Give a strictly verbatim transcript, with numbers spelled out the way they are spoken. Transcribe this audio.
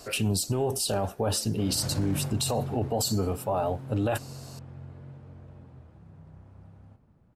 Directions north, south, west and east to move to the top or bottom of a file, and left